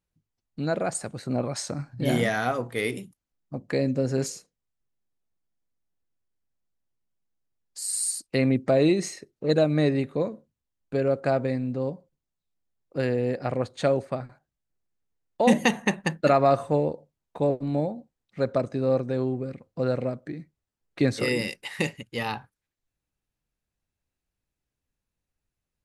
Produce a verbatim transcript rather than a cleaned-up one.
Una raza, pues una raza, ¿ya? Ya, ok. Ok, entonces, s- en mi país era médico, pero acá vendo eh, arroz chaufa. O trabajo como repartidor de Uber o de Rappi. ¿Quién soy? Eh, ya.